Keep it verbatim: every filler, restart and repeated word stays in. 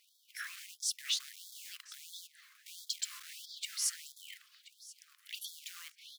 especially you, to do it, you do something you, if you do it,